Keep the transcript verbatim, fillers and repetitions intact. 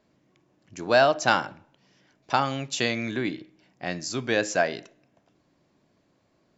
Joel Tan, Pan Cheng Lui and Zubir Said